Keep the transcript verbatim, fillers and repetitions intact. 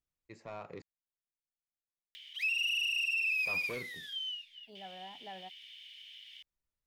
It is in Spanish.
esa, es tan fuerte. Y la verdad, la verdad.